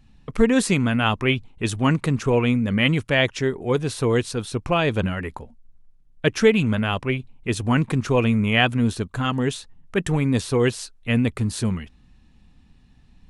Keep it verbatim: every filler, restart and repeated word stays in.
A producing monopoly is one controlling the manufacture or the source of supply of an article. A trading monopoly is one controlling the avenues of commerce between the source and the consumer.